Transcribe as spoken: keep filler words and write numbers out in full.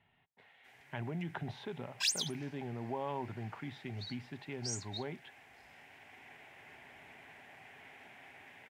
And when you consider that we're living in a world of increasing obesity and overweight,